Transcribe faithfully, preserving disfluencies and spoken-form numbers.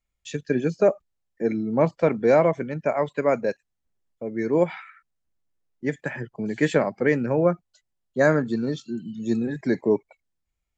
شيفت ريجستا، الماستر بيعرف ان انت عاوز تبعت داتا، فبيروح يفتح الكوميونيكيشن عن طريق ان هو يعمل جنريت للكلوك.